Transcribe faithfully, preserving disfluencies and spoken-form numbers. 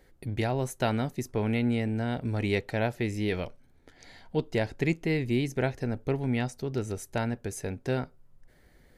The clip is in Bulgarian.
Бяла стана в изпълнение на Мария Карафезиева. От тях трите вие избрахте на първо място да застане песента